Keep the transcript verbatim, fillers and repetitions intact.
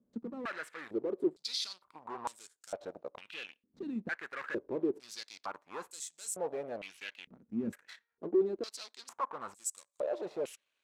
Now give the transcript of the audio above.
szykowała dla swoich wyborców dziesiątki gumowych kaczek do kąpieli. Czyli takie trochę powiedz mi z jakiej partii jesteś, bez mówienia mi z jakiej partii jesteś. Ogólnie to całkiem spoko nazwisko. Kojarzy się z